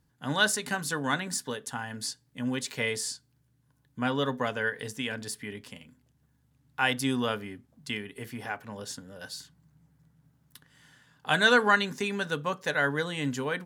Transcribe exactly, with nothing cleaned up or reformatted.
Unless it comes to running split times, in which case, my little brother is the undisputed king. I do love you, dude, if you happen to listen to this. Another running theme of the book that I really enjoyed